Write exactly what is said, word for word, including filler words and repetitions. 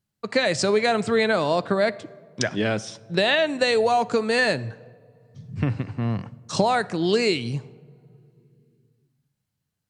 Okay, so we got them three and zero. All correct? Yeah. Yes. Then they welcome in Clark Lee.